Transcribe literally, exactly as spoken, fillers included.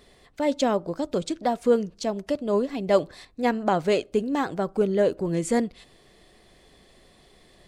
Vai trò của các tổ chức đa phương trong kết nối hành động nhằm bảo vệ tính mạng và quyền lợi của người dân.